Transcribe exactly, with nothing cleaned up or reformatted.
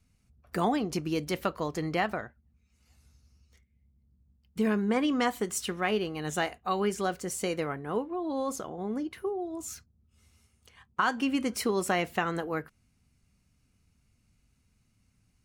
going to be a difficult endeavor. There are many methods to writing, and as I always love to say, there are no rules, only tools. I'll give you the tools I have found that work.